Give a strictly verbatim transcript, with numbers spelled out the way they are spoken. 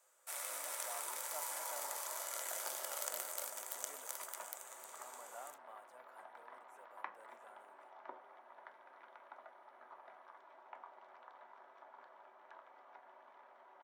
काढून टाकण्यात आलं सांगितलं गेलं तेव्हा मला माझ्या खांद्यावर जबाबदारी जाणवली.